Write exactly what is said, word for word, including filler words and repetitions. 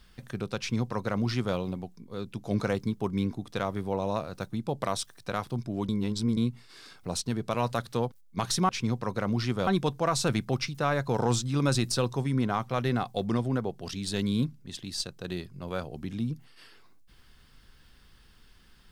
dotačního programu Živel, nebo tu konkrétní podmínku, která vyvolala takový poprask, která v tom původním něj zmíní, vlastně vypadala takto. Maximálního programu Živel. Podpora se vypočítá jako rozdíl mezi celkovými náklady na obnovu nebo pořízení, myslí se tedy nového obydlí,